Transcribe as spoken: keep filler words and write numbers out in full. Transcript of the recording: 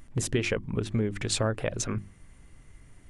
Miss Bishop was moved to sarcasm.